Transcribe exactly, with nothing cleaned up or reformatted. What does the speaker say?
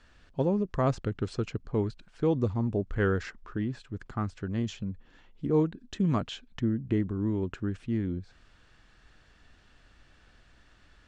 Although the prospect of such a post filled the humble parish priest with consternation, he owed too much to de Bérulle to refuse.